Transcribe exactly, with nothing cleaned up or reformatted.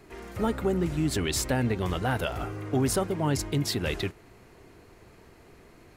like when the user is standing on a ladder or is otherwise insulated